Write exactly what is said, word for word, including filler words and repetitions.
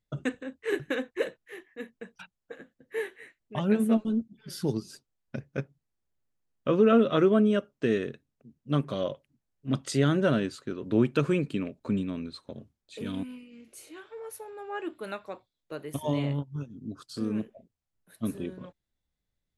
なんかそう、アルバニ、うん。そうです。アブラ、アルバニアって、なんか、まあ、治安じゃないですけど、どういった雰囲気の国なんですか？え治安。ー、治安はそんな悪くなかったでああ、すね。はい。もう普通の、うん、普なんていうか、通の。